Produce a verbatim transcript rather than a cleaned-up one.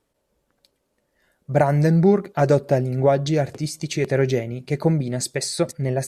Brandenburg adotta linguaggi artistici eterogenei che combina spesso nella